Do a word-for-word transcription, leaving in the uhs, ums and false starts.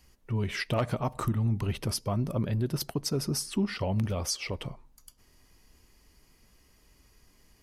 Durch starke Abkühlung bricht das Band am Ende des Prozesses zu Schaumglasschotter.